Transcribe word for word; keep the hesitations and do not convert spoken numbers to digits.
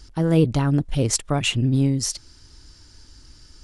I laid down the paste brush and mused.